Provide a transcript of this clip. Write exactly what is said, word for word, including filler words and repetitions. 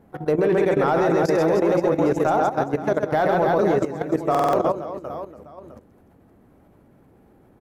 MLA ticket నాదే నేనేమో నేనే పోటీ చేస్తా అని చెప్పి అక్కడ క్యాడర్ మొత్తం చేసి